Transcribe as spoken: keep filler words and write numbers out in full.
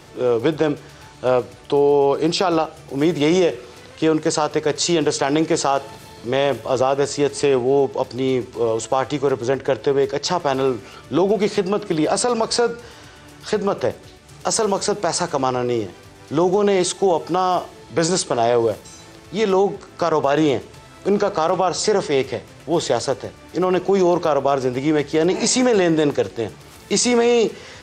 With them. तो इंशाल्लाह उम्मीद यही है कि उनके साथ एक अच्छी अंडरस्टैंडिंग के साथ मैं आज़ाद हैसियत से वो अपनी उस पार्टी को रिप्रेजेंट करते हुए एक अच्छा पैनल लोगों की खिदमत के लिए, असल मकसद खिदमत है, असल मकसद पैसा कमाना नहीं है। लोगों ने इसको अपना बिज़नेस बनाया हुआ है, ये लोग कारोबारी हैं, इनका कारोबार सिर्फ एक है, वो सियासत है। इन्होंने कोई और कारोबार ज़िंदगी में किया नहीं, इसी में लेन देन करते हैं, इसी में ही